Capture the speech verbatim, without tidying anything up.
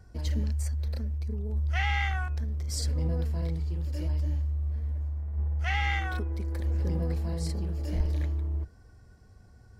Ci ha ammazzato tanti uomini, tante sorelle. Prima che fare le tirocchiate. Tutti credono che siano terra.